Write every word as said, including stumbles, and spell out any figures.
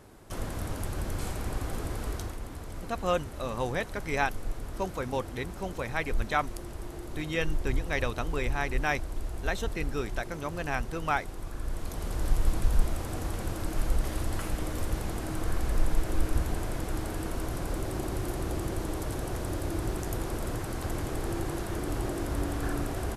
Thấp hơn ở hầu hết các kỳ hạn không phẩy một đến không phẩy hai điểm phần trăm. Tuy nhiên, từ những ngày đầu tháng mười hai đến nay, lãi suất tiền gửi tại các nhóm ngân hàng thương mại